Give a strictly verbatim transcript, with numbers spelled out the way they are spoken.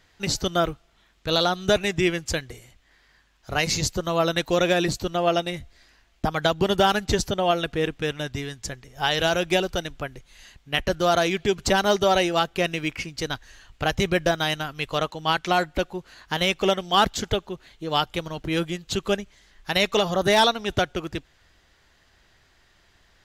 ఇస్తున్నారు. పిల్లలందరినీ దీవించండి. రైస్ ఇస్తున్న వాళ్ళని, కూరగాయలు ఇస్తున్న వాళ్ళని, తమ డబ్బును దానం చేస్తున్న వాళ్ళని పేరు పేరున దీవించండి. ఆయురారోగ్యాలతో నింపండి. నెట్ ద్వారా, యూట్యూబ్ ఛానల్ ద్వారా ఈ వాక్యాన్ని వీక్షించిన ప్రతి బిడ్డ నాయన మీ కొరకు మాట్లాడుటకు, అనేకులను మార్చుటకు ఈ వాక్యమును ఉపయోగించుకొని అనేకుల హృదయాలను మీ తట్టుకు తిప్పి